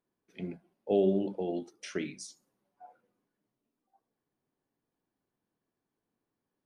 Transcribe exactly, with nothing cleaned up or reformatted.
in all old trees.